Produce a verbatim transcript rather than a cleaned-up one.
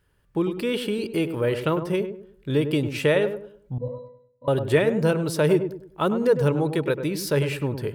पुलकेशी एक वैष्णव थे, लेकिन शैव, बौद्ध और जैन धर्म सहित अन्य धर्मों के प्रति सहिष्णु थे।